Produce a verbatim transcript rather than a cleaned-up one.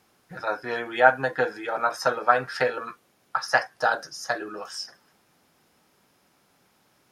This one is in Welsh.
Graddewiad negyddion ar sylfaen ffilm asetad selwlos.